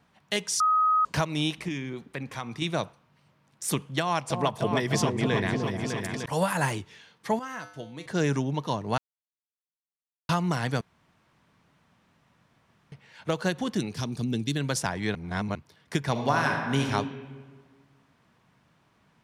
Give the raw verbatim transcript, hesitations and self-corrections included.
X คำนี้คือเป็นคำที่แบบสุดยอดสำหรับผมในเอพิโซดนี้เลยนะเพราะว่าอะไรเพราะว่าผมไม่เคยรู้มาก่อนว่าความหมายแบบเราเคยพูดถึงคำคำหนึ่งที่เป็นภาษาเยอรมันนะมันคือคำว่านี่ครับ